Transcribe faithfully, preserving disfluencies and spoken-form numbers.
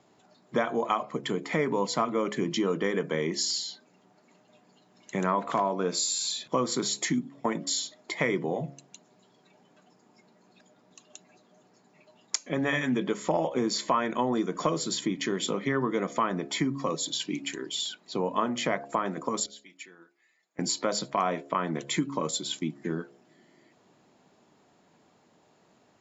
that will output to a table. So I'll go to a geodatabase, and I'll call this closest two points table. And then the default is find only the closest feature. So here we're going to find the two closest features. So we'll uncheck find the closest feature and specify find the two closest feature.